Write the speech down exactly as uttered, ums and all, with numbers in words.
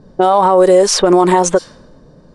Know how it is when one has the